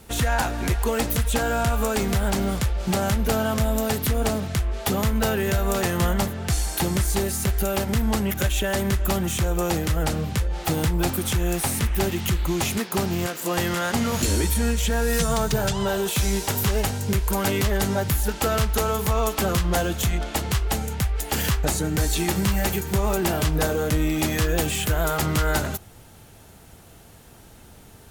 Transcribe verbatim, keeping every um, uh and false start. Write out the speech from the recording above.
شب میکنی تو چرا هوای منو، من دارم هوای تو رو، تو هم داری هوای منو. تو مثل ستاره میمونی قشنگ میکنی شبای منو. بهم بگو چه حسی داری که گوش میکنی حرفای منو. نمیتونی شبیه آدم نداشی، فکر میکنی اینقدر دوست دارم تو رو واقعا برا چی؟ اصلا نجیب نی اگه بالم دراری عشقم.